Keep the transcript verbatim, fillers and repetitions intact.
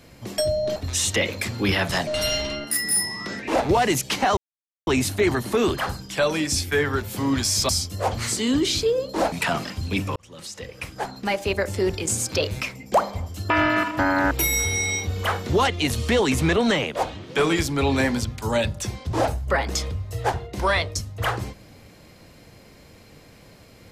Steak. We have that. What is Kelly's favorite food? Kelly's favorite food is sushi? Common. We both love steak. My favorite food is steak. What is Billy's middle name? Billy's middle name is Brent. Brent. Brent.